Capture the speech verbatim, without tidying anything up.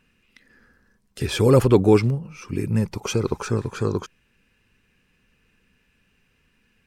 Και σε όλο αυτόν τον κόσμο σου λέει ναι, το ξέρω, το ξέρω, το ξέρω, το ξέρω.